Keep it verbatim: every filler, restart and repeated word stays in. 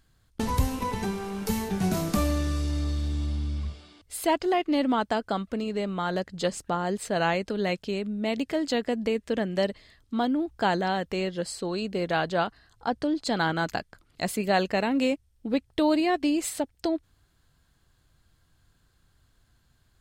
Satellite ਨਿਰਮਾਤਾ company ਦੇ ਮਾਲਕ ਜਸਪਾਲ ਸਰਾਏ ਤੋਂ ਲੈ ਕੇ ਮੈਡੀਕਲ ਜਗਤ ਦੇ ਧੁਰੰਦਰ ਮਨੂ ਕਾਲਾ ਅਤੇ ਰਸੋਈ ਦੇ ਰਾਜਾ ਅਤੁਲ ਚਨਾਨਾ ਤੱਕ। ਅਸੀਂ ਗੱਲ ਕਰਾਂਗੇ ਵਿਕਟੋਰੀਆ ਦੀ ਸਭ ਤੋਂ